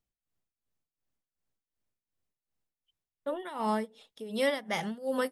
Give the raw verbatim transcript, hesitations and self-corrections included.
Đúng rồi, kiểu như là bạn mua mấy